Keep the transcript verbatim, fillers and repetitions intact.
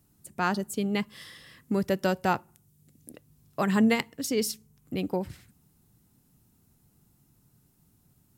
sä pääset sinne. Mutta tota, onhan ne siis niinku